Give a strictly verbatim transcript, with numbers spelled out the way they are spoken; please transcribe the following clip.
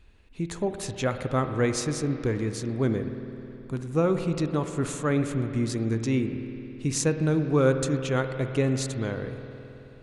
He talked to Jack about races and billiards and women, but though he did not refrain from abusing the Dean, he said no word to Jack against Mary.